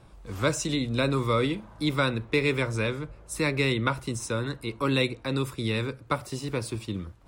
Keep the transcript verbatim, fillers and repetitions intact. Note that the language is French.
Vassili Lanovoï, Ivan Pereverzev, Sergueï Martinson et Oleg Anofriev participent à ce film.